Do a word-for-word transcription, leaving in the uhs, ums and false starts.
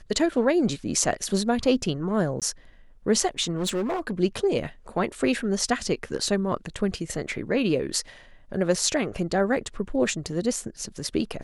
The total range of these sets was about eighteen miles. Reception was remarkably clear, quite free from the static that so marked the twentieth century radios, and of a strength in direct proportion to the distance of the speaker.